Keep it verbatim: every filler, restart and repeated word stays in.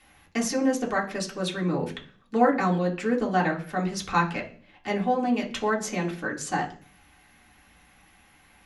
As soon as the breakfast was removed, Lord Elmwood drew the letter from his pocket, and holding it towards Sandford, said,